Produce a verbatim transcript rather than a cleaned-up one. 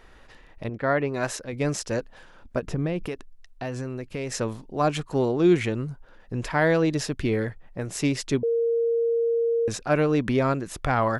and guarding us against it, but to make it, as in the case of logical illusion, entirely disappear and cease to be is utterly beyond its power,